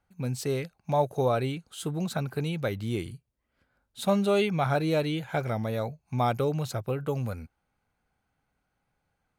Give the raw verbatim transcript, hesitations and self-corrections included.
मोनसे मावख'आरि सुबुंसानखोनि बायदियै, सनजय माहारियारि हाग्रामायाव माद' मोसाफोर दंमोन।